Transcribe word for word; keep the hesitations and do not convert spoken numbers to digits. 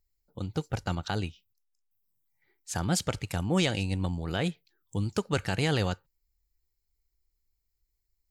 untuk pertama kali. Sama seperti kamu yang ingin memulai untuk berkarya lewat